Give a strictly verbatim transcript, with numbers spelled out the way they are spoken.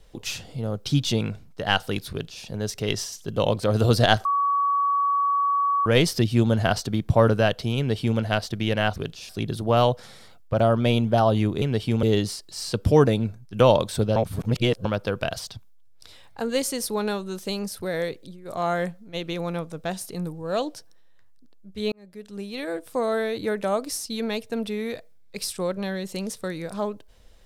coach, you know, teaching the athletes, which in this case, the dogs are those athletes. Race, the human has to be part of that team. The human has to be an athlete as well. But our main value in the human is supporting the dog so that they get them at their best. And this is one of the things where you are maybe one of the best in the world. Being a good leader for your dogs, you make them do extraordinary things for you. How